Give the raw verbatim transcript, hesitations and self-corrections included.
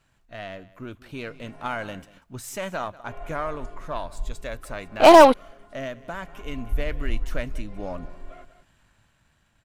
uh, group here in Ireland was set up at Garlow Cross, just outside now, uh, back in February twenty-one.